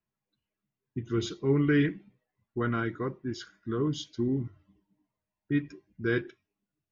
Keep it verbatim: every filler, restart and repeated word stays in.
It was only when I got this close to it that